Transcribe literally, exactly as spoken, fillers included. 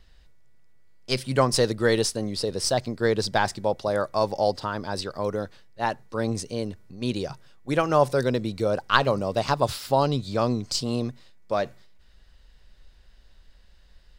If you don't say the greatest, then you say the second greatest basketball player of all time as your owner. That brings in media. We don't know if they're going to be good. I don't know. They have a fun, young team, but